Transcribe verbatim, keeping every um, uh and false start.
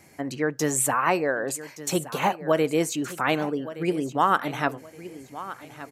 and your desires, your desires to get what it is you finally really want and have really want and have